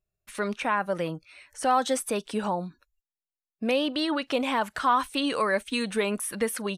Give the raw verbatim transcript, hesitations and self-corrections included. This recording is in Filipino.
from traveling, so I'll just take you home. Maybe we can have coffee or a few drinks this weekend.